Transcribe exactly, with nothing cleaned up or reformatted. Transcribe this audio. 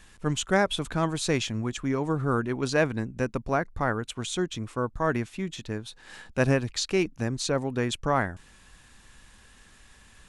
From scraps of conversation which we overheard, it was evident that the black pirates were searching for a party of fugitives that had escaped them several days prior.